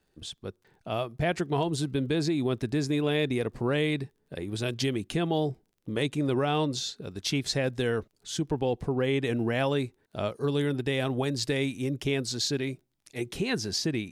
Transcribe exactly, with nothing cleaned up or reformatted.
But uh, Patrick Mahomes has been busy. He went to Disneyland. He had a parade. Uh, he was on Jimmy Kimmel, making the rounds. Uh, the Chiefs had their Super Bowl parade and rally uh, earlier in the day on Wednesday in Kansas City. And Kansas City